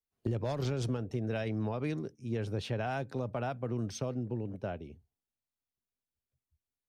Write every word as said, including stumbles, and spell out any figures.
Llavors es mantindrà immòbil i es deixarà aclaparar per un son voluntari.